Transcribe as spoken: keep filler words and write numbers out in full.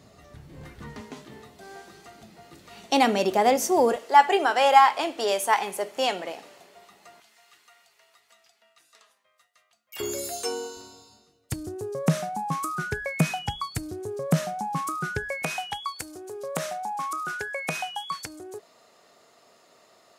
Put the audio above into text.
En América del Sur, la primavera empieza en septiembre.